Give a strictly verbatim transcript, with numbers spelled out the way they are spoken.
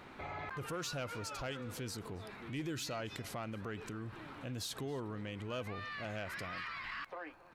The first half was tight and physical. Neither side could find the breakthrough, and the score remained level at halftime. Three.